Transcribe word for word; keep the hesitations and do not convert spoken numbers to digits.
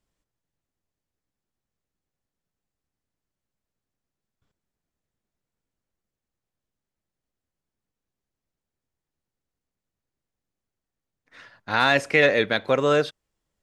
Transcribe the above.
Ah, es que eh, me acuerdo de eso